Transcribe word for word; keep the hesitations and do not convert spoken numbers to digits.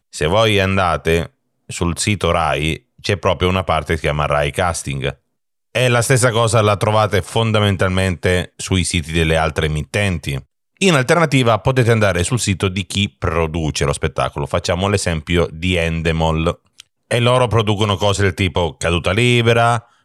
Se voi andate sul sito Rai c'è proprio una parte che si chiama Rai Casting, e la stessa cosa la trovate fondamentalmente sui siti delle altre emittenti. In alternativa potete andare sul sito di chi produce lo spettacolo. Facciamo l'esempio di Endemol, e loro producono cose del tipo Caduta Libera,